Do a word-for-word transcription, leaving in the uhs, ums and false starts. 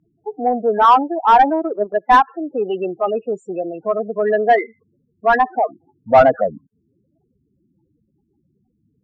மூன்று நான்கு அறுநூறு என்ற கேப்டன் டிவியின் தொலைபேசி எண்ணை தொடர்பு கொள்ளுங்கள். வணக்கம். வணக்கம்.